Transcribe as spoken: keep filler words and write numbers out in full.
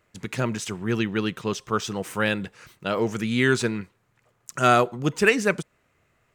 He's become just a really, really close personal friend uh, over the years. And uh, with today's episode,